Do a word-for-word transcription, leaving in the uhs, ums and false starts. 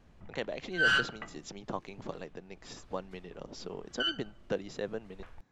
Okay, but actually that just means it's me talking for like the next one minute or so. It's only been thirty-seven minutes.